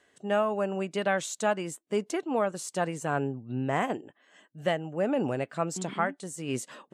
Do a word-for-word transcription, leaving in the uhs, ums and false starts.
No, when we did our studies, they did more of the studies on men than women when it comes to mm-hmm. heart disease.